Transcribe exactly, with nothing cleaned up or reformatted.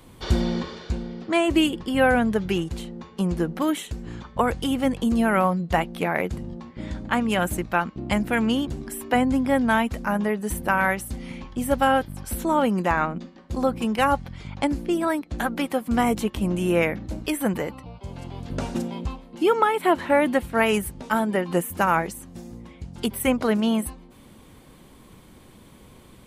Maybe you're on the beach, in the bush, or even in your own backyard. I'm Josipa, and for me, spending a night under the stars is about slowing down, looking up, and feeling a bit of magic in the air, isn't it? You might have heard the phrase "under the stars." It simply means